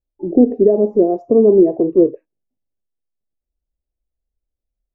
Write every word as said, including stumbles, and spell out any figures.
guk irabazle gastronomia kontuetan.